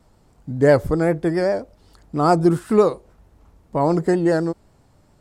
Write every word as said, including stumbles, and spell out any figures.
డెఫినెట్గా నా దృష్టిలో పవన్ కళ్యాణ్